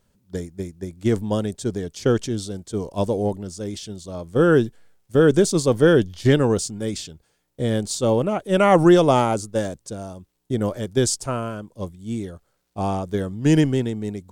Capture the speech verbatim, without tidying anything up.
They they they give money to their churches and to other organizations. Uh, very, very. This is a very generous nation, and so and I and I realize that um, you know, at this time of year, uh, there are many, many, many